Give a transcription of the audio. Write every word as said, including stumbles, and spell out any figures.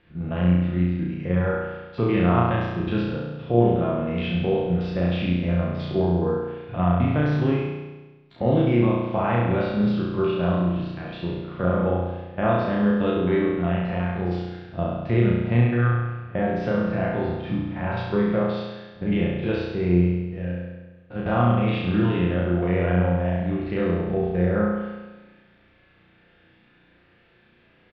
ninety-three through the air. So it'll be an offense with just a total domination, both in the stat sheet and on the scoreboard. Uh, defensively, only gave up five Westminster first downs, which is absolutely incredible. Alex Emmerich led the way with nine tackles. Uh, Taven Pinnier added seven tackles and two pass breakups. And again, just a, a, a domination really in every way. And I know Matt, you and Taylor were both there.